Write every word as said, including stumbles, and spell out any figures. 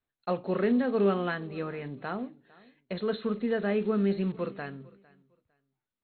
El corrent de Groenlàndia Oriental és la sortida d'aigua més important.